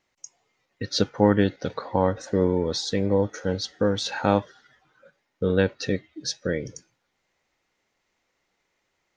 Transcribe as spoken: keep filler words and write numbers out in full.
It supported the car through a single transverse half-elliptic spring.